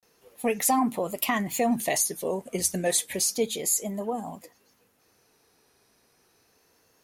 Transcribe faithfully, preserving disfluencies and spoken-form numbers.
For example, the Cannes Film Festival is the most prestigious in the world.